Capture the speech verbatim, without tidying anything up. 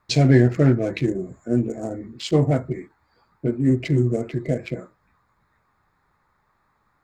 having a friend like you, and I'm so happy that you two got to catch up.